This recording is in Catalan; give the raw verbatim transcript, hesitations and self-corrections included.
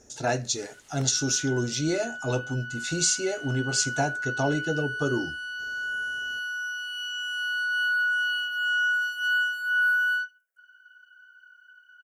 Mestratge en Sociologia a la Pontifícia Universitat Catòlica del Perú.